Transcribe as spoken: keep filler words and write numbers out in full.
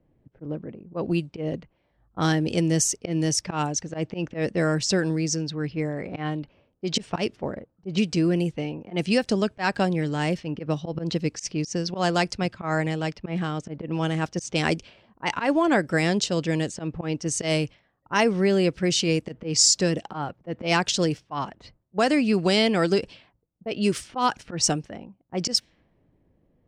for liberty, what we did um, in this in this cause, because I think there there are certain reasons we're here. And did you fight for it? Did you do anything? And if you have to look back on your life and give a whole bunch of excuses, well, I liked my car and I liked my house, I didn't want to have to stand. I, I, I want our grandchildren at some point to say, I really appreciate that they stood up, that they actually fought. Whether you win or lose, that you fought for something. I just